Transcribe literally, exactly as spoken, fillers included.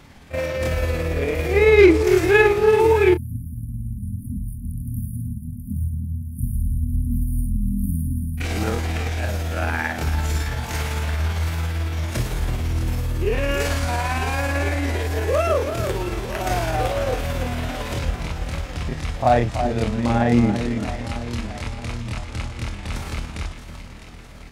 This place is amazing.